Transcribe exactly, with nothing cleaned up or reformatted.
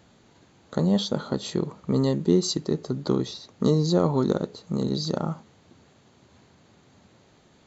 конечно хочу меня бесит этот дождь нельзя гулять нельзя